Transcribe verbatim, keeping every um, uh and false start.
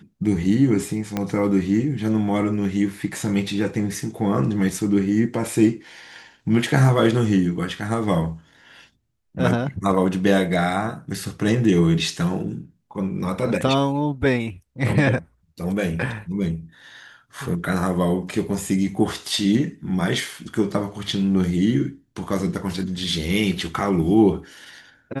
do Rio, assim, sou natural do Rio. Já não moro no Rio fixamente, já tenho cinco anos, mas sou do Rio e passei muitos carnavais no Rio. Gosto de carnaval. Mas o Aham. carnaval de B H me surpreendeu. Eles estão com nota dez. Então, bem. Estão bem, estão bem, estão bem. Foi um carnaval que eu consegui curtir mais do que eu estava curtindo no Rio, por causa da quantidade de gente, o calor.